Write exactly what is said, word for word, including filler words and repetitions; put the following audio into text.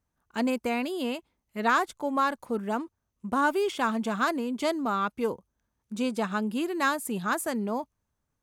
અને તેણીએ રાજકુમાર ખુર્રમ, ભાવિ શાહજહાંને જન્મ આપ્યો, જે જહાંગીરના સિંહાસનનો